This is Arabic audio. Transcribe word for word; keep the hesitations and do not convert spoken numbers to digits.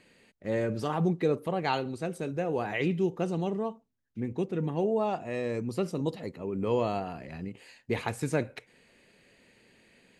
آه، بصراحة ممكن اتفرج على المسلسل ده واعيده كذا مرة من كتر ما هو آه، مسلسل مضحك، او اللي هو يعني بيحسسك.